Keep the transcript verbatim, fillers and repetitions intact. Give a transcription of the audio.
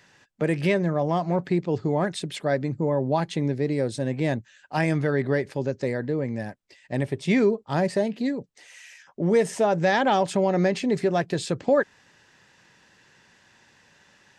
But again, there are a lot more people who aren't subscribing who are watching the videos. And again, I am very grateful that they are doing that. And if it's you, I thank you. With uh, that, I also want to mention, if you'd like to support